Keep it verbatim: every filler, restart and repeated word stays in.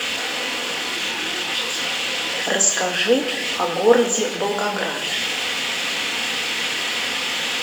Расскажи о городе Волгоград.